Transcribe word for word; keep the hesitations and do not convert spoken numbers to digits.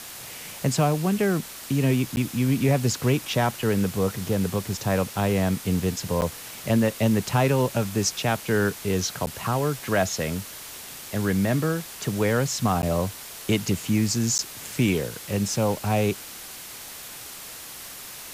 And so I wonder, you know, you, you, you have this great chapter in the book. Again, the book is titled I Am Invincible. And the, and the title of this chapter is called Power Dressing. And remember to wear a smile. It diffuses fear. And so I